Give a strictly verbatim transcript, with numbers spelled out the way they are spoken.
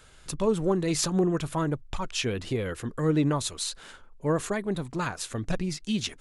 Suppose one day someone were to find a potsherd here from early Knossos, or a fragment of glass from Pepys' Egypt.